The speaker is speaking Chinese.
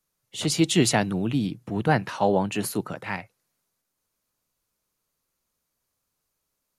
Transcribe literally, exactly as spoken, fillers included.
是其治下奴隶不断逃亡之速可待。